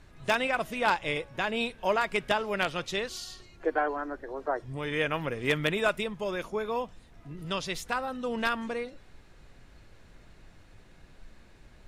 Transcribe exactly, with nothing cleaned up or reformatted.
Dani García. Eh, Dani, hola, ¿qué tal? Buenas noches. ¿Qué tal? Buenas noches, ¿cómo estáis? Muy bien, hombre. Bienvenido a Tiempo de Juego. Nos está dando un hambre